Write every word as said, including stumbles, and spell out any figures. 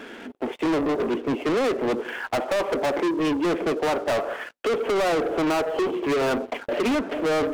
по всему городу снесено, это вот остался последний единственный квартал. То ссылаются на отсутствие средств,